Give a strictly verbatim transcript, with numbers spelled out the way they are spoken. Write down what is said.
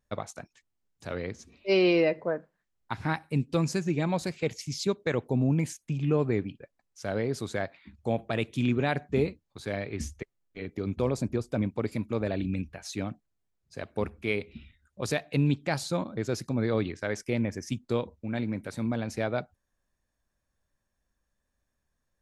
bastante, ¿sabes? Sí, de acuerdo. Ajá, entonces digamos ejercicio, pero como un estilo de vida, ¿sabes? O sea, como para equilibrarte, o sea, este, en todos los sentidos también, por ejemplo, de la alimentación, o sea, porque, o sea, en mi caso es así como de, oye, ¿sabes qué? Necesito una alimentación balanceada,